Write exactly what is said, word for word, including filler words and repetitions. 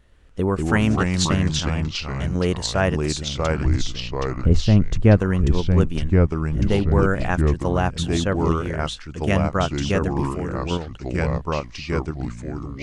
They were framed at the same time and laid aside at the same time. They sank together into oblivion, and they were, after the lapse of several years, again brought together before the world.